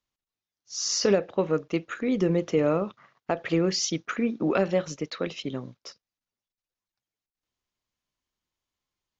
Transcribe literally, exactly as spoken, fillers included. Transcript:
Cela provoque des pluies de météores, appelées aussi pluies ou averses d'étoiles filantes.